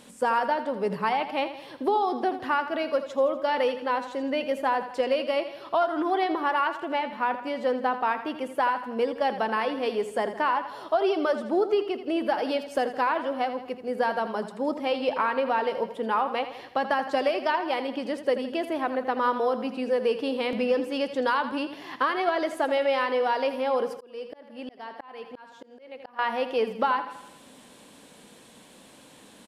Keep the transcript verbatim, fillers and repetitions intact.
ज्यादा जो विधायक हैं वो उद्धव ठाकरे को छोड़कर एकनाथ शिंदे के साथ चले गए और उन्होंने महाराष्ट्र में भारतीय जनता पार्टी के साथ मिलकर बनाई है ये सरकार। और ये मजबूती कितनी, ये सरकार जो है वो कितनी ज्यादा मजबूत है ये आने वाले उपचुनाव में पता चलेगा। यानी कि जिस तरीके से हमने तमाम और भी चीजें देखी हैं, बीएमसी के चुनाव भी आने वाले समय में आने वाले हैं और इसको लेकर भी लगातार एकनाथ शिंदे ने कहा है कि इस बार